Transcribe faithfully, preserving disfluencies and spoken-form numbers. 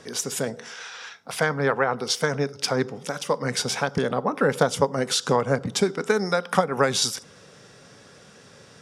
is the thing. A family around us, family at the table, that's what makes us happy. And I wonder if that's what makes God happy too. But then that kind of raises